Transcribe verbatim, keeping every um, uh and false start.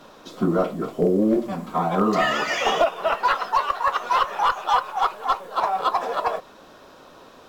throughout your whole entire life.